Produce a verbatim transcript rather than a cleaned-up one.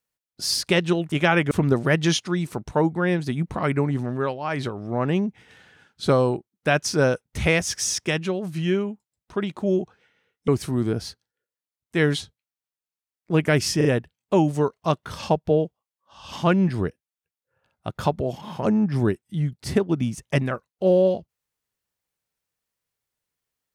scheduled. You got to go from the registry for programs that you probably don't even realize are running. So that's a task schedule view. Pretty cool. Go through this. There's, like I said, over a couple hundred, a couple hundred utilities, and they're all